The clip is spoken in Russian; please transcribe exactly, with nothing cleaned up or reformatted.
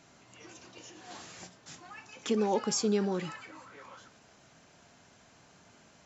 кино окко синее море